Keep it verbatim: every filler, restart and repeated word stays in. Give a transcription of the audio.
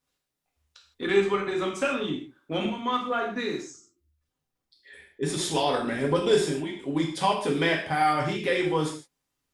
It is what it is. I'm telling you, one more month like this. It's a slaughter, man. But listen, we, we talked to Matt Powell. He gave us